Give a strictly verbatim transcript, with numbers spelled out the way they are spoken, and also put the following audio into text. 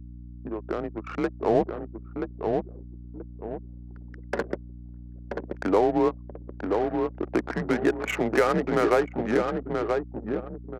Sieht doch gar nicht so schlecht aus, gar nicht so schlecht aus, schlecht aus. Ich glaube, glaube, dass der Kübel jetzt schon gar nicht mehr reichen wird, gar nicht mehr reichen wird.